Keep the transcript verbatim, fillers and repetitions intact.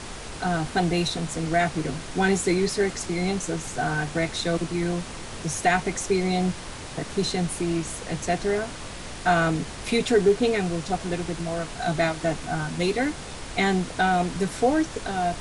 uh, foundations in Rapido. One is the user experience, as uh, Greg showed you, the staff experience, efficiencies, et cetera. Um, future looking, and we'll talk a little bit more about that uh, later. And um, the fourth uh,